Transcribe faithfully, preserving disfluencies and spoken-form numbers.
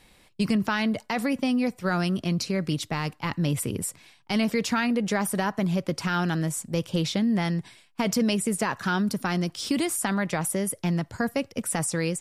You can find everything you're throwing into your beach bag at Macy's. And if you're trying to dress it up and hit the town on this vacation, then head to Macy's dot com to find the cutest summer dresses and the perfect accessories